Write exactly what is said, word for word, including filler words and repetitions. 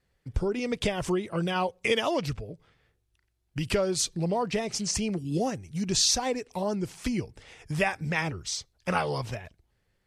Purdy and McCaffrey are now ineligible because Lamar Jackson's team won. You decided on the field. That matters, and I love that.